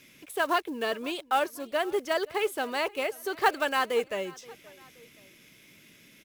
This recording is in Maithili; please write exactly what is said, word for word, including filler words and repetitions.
सभक नरमी और सुगंध जलखै समयकेँ सुखद बना दैत अछि।